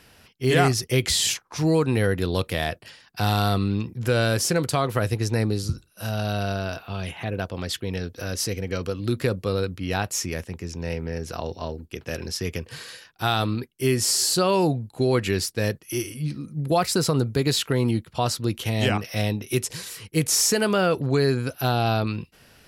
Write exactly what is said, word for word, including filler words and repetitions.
It yeah. is extraordinary to look at. Um, the cinematographer, I think his name is, uh, oh, I had it up on my screen a, a second ago, but Luca Biazzi, I think his name is, I'll, I'll get that in a second, um, is so gorgeous that it, you watch this on the biggest screen you possibly can. Yeah. And it's, it's cinema with, um,